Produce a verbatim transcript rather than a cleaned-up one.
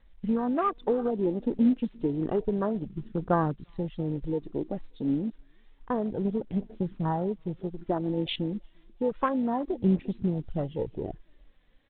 If you are not already a little interested and open-minded with regard to social and political questions, and a little exercise or self-examination, you will find neither interest nor pleasure here.